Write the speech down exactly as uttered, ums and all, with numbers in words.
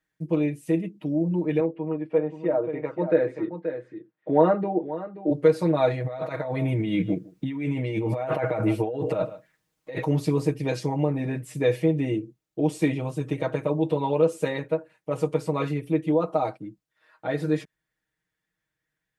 um poder de ser de turno, ele é um turno diferenciado. O que que acontece? Quando o personagem vai atacar um inimigo e o inimigo vai atacar de volta, é como se você tivesse uma maneira de se defender. Ou seja, você tem que apertar o botão na hora certa para seu personagem refletir o ataque. Aí isso deixa